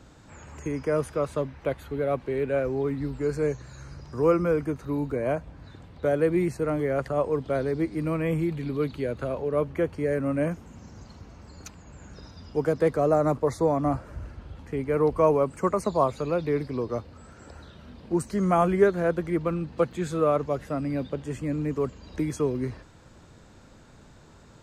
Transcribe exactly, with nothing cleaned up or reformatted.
ठीक है, उसका सब टैक्स वगैरह पेड है। वो यूके से रॉयल मेल के थ्रू गया, पहले भी इस तरह गया था और पहले भी इन्होंने ही डिलीवर किया था। और अब क्या किया इन्होंने, वो कहते हैं कल आना परसों आना। ठीक है, रोका हुआ है, छोटा सा पार्सल है डेढ़ किलो का। उसकी मालियत है तकरीबन पच्चीस हज़ार पाकिस्तानी या पच्चीस यानी तो तीस होगी।